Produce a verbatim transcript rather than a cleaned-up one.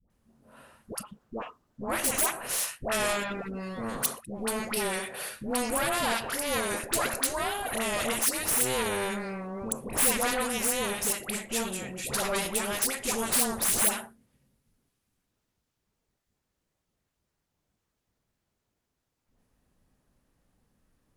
Ouais, c'est ça. Euh, donc, euh, donc voilà, après, euh, toi, toi euh, est-ce que c'est euh, c'est valoriser euh, cette culture du, du travail dur? Est-ce que tu ressens aussi ça?